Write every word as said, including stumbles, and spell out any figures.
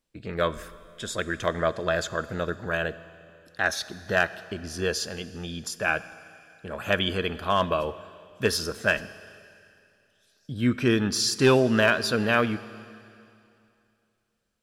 Speaking of, just like we were talking about the last card, if another Granite-esque deck exists and it needs that, you know, heavy-hitting combo, this is a thing. You can still now, so now you